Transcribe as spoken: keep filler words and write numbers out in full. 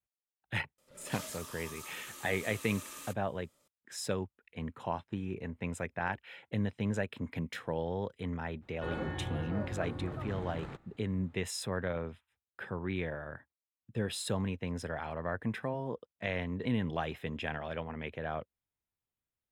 Sounds so crazy. I I think about, like, soap and coffee and things like that, and the things I can control in my daily routine. Because I do feel like in this sort of career, there's so many things that are out of our control and and in life in general. I don't wanna make it out